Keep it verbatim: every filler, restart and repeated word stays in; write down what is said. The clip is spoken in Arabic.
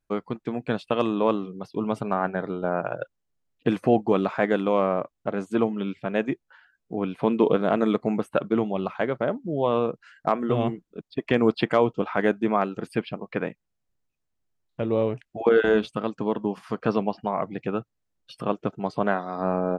وكنت ممكن اشتغل اللي هو المسؤول مثلا عن ال- الفوج ولا حاجه، اللي هو ارزلهم للفنادق والفندق، انا أنا اللي اكون بستقبلهم ولا حاجه، فاهم، واعمل اه. لهم تشيك ان وتشيك اوت والحاجات دي مع الريسبشن وكده يعني. حلو قوي. واشتغلت برضو في كذا مصنع قبل كده. اشتغلت في مصانع